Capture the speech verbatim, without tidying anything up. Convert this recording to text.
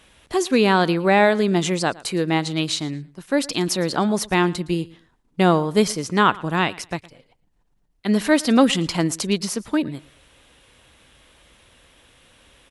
Because reality rarely measures up to imagination, the first answer is almost bound to be, no, this is not what I expected. And the first emotion tends to be disappointment.